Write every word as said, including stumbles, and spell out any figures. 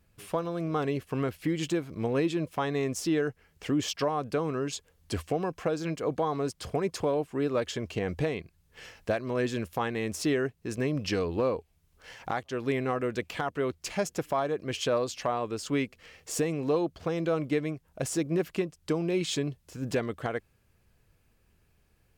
funneling money from a fugitive Malaysian financier through straw donors to former President Obama's twenty twelve re-election campaign. That Malaysian financier is named Jho Low. Actor Leonardo DiCaprio testified at Michelle's trial this week, saying Low planned on giving a significant donation to the Democratic